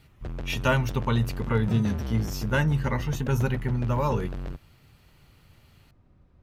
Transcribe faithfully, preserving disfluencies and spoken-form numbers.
Считаем, что политика проведения таких заседаний хорошо себя зарекомендовала.